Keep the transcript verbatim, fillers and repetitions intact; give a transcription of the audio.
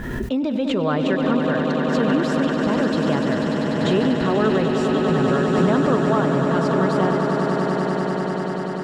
Individualize your comfort so you sleep better together. J D Power rates Sleep Number number one in customer satisfaction.